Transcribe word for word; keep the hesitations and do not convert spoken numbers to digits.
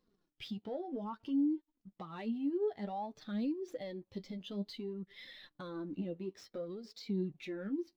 people walking by you at all times and potential to, um, you know, be exposed to germs.